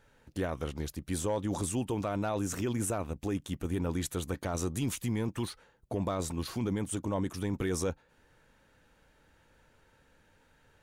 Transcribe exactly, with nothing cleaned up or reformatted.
Partilhadas neste episódio resultam da análise realizada pela equipa de analistas da Casa de Investimentos com base nos fundamentos económicos da empresa